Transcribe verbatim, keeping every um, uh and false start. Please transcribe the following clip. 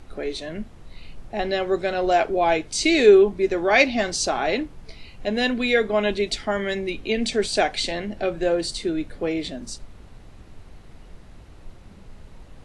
equation. And then we're going to let y two be the right-hand side. And then we are going to determine the intersection of those two equations.